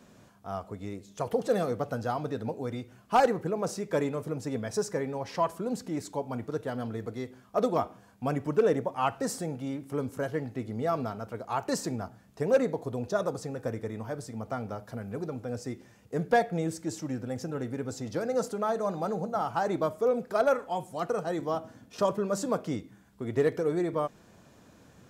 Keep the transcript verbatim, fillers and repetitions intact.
ꯑꯩꯈꯣꯏꯒꯤ ꯆꯥꯎꯊꯣꯛꯆꯅꯤꯡꯉꯥꯏ ꯑꯣꯏꯕ ꯇꯥꯟꯖꯥ ꯑꯃꯗꯤ ꯑꯗꯨꯃꯛ ꯑꯣꯏꯔꯤ ꯍꯥꯏꯔꯤꯕ ꯐꯤꯂꯝ ꯑꯁꯤ ꯀꯔꯤꯅꯣ ꯐꯤꯂꯝꯁꯤꯒꯤ ꯃꯦꯁꯦꯖ ꯀꯔꯤꯅꯣ ꯁꯣꯔꯠ ꯐꯤꯂꯝꯁꯀꯤ ꯁ꯭ꯀꯣꯞ ꯃꯅꯤꯄꯨꯔꯗ ꯀꯌꯥꯝ ꯌꯥꯝ ꯂꯩꯕꯒꯦ ꯑꯗꯨꯒ ꯃꯅꯤꯄꯨꯔꯗ ꯂꯩꯔꯤꯕ ꯑꯥꯔꯇꯤꯁꯁꯤꯡꯒꯤ ꯐꯤꯂꯝ ꯐ꯭ꯔꯦꯇꯔꯅꯤꯇꯤꯒꯤ ꯃꯤꯌꯥꯝꯅ ꯅꯠꯇ꯭ꯔꯒ ꯑꯥꯔꯇꯤꯁꯁꯤꯡꯅ ꯊꯦꯡꯅꯔꯤꯕ ꯈꯨꯗꯣꯡꯆꯥꯗꯕꯁꯤꯡꯅ ꯀꯔꯤ ꯀꯔꯤꯅꯣ ꯍꯥꯏꯕꯁꯤꯒꯤ ꯃꯇꯥꯡꯗ ꯈꯟꯅꯅꯕꯒꯤꯗꯃꯛꯇ ꯉꯁꯤ ꯏꯝꯄꯦꯛ ꯅ꯭ꯌꯨꯁꯀꯤ ꯁ꯭ꯇꯨꯗꯤꯑꯣꯗ ꯂꯦꯡꯁꯤꯟꯗꯨꯅ ꯂꯩꯕꯤꯔꯤꯕꯁꯤ ꯖꯣꯏꯅꯤꯡ ꯑꯁ ꯇꯨꯅꯥꯏꯠ ꯑꯣꯟ ꯃꯅꯨꯡ ꯍꯨꯠꯅ ꯍꯥꯏꯔꯤꯕ ꯐꯤꯂꯝ ꯀꯂꯔ ꯑꯣꯐ ꯋꯥꯇꯔ ꯍꯥꯏꯔꯤꯕ ꯁꯣꯔꯠ ꯐꯤꯂꯝ ꯑꯁꯤꯃꯛꯀꯤ ꯑꯩꯈꯣꯏꯒꯤ ꯗꯤꯔꯦꯛꯇꯔ ꯑꯣꯏꯕꯤꯔꯤꯕ